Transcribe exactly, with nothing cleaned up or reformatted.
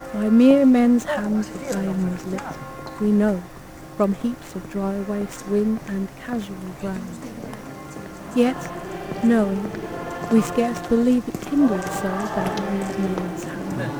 By mere men's hands the flame was lit, we know, from heaps of dry waste wind and casual ground. Yet, knowing, we scarce believe it kindled so by any men's hand.